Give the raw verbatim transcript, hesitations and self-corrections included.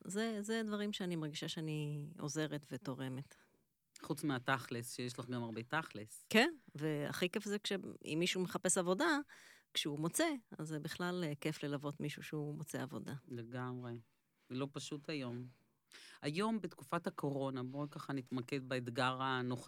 זה, זה דברים שאני מרגישה שאני עוזרת ותורמת. חוץ מהתכלס, שיש לך גם הרבה תכלס. כן, והכי כיף זה כשאם מישהו מחפש עבודה, כשהוא מוצא, אז זה בכלל כיף ללוות מישהו שהוא מוצא עבודה. לגמרי. זה לא פשוט היום. היום, בתקופת הקורונה, בואו ככה נתמקד באתגר הנוכחי,